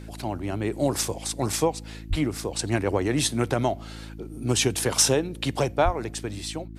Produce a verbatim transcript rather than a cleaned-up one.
Pourtant, lui, hein, mais on le force, on le force. Qui le force? Eh bien, les royalistes, notamment euh, Monsieur de Fersen, qui prépare l'expédition.